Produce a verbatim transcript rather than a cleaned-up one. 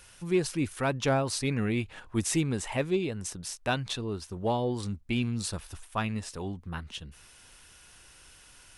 Obviously fragile scenery would seem as heavy and substantial as the walls and beams of the finest old mansion.